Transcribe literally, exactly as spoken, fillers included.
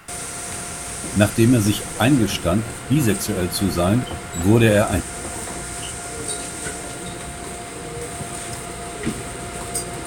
Nachdem er sich eingestand, bisexuell zu sein, wurde er ein